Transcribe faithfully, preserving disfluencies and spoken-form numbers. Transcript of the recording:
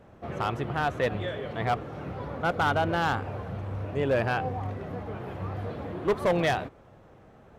สามสิบห้าเซนนะครับหน้าตาด้านหน้านี่เลยฮะรูปทรงเนี่ย